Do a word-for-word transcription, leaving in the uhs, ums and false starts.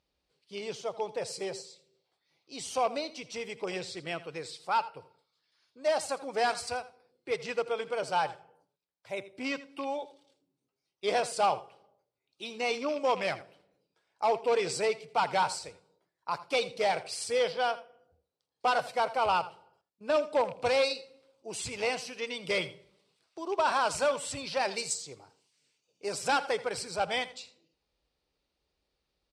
que isso acontecesse. E somente tive conhecimento desse fato nessa conversa pedida pelo empresário. Repito e ressalto, em nenhum momento autorizei que pagassem a quem quer que seja para ficar calado. Não comprei o silêncio de ninguém, por uma razão singelíssima, exata e precisamente,